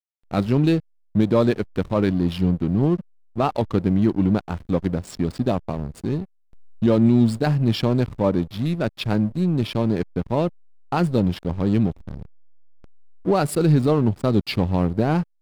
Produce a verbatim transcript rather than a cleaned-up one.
از جمله مدال افتخار لژیون دونور و آکادمی علوم اخلاقی و سیاسی در فرانسه، یا نوزده نشان خارجی و چندین نشان افتخار از دانشگاه‌های مختلف. او از سال هزار و نهصد و چهارده